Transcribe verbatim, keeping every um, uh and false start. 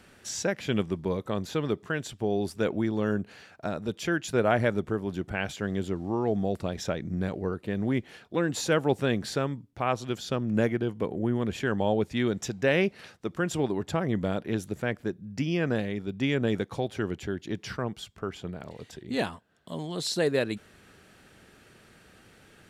section of the book on some of the principles that we learned. Uh, the church that I have the privilege of pastoring is a rural multi-site network, and we learned several things, some positive, some negative, but we want to share them all with you. And today, the principle that we're talking about is the fact that D N A, the D N A, the culture of a church, it trumps personality. Yeah, well, let's say that again.